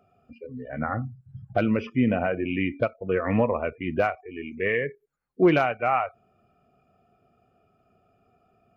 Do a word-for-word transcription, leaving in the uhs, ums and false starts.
نسميها نعم المسكينة هذه اللي تقضي عمرها في داخل البيت، ولادات